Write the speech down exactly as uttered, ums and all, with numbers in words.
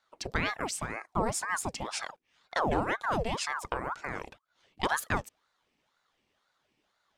to buy or sell or a solicitation, and no recommendations are applied. It is